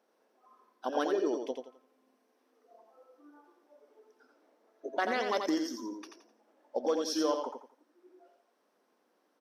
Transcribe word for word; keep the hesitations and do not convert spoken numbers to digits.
amanye ya ụtọ ụkpana nwata ezuru oke ọgọnyesi ọkụ